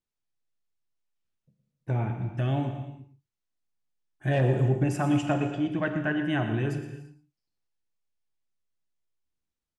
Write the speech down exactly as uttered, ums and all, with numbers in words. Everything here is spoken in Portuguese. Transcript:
Tá, então, é, eu vou pensar no estado aqui e tu vai tentar adivinhar, beleza?